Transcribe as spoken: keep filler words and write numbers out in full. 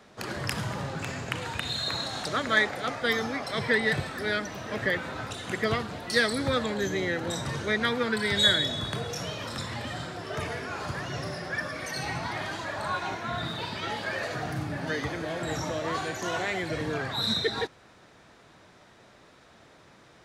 But I'm like, I'm thinking we, okay, yeah, well, okay. Because I'm, yeah, we was on this end. Well, wait, no, we're on this end now. Yeah. Break it, them already started, they throw it into the world.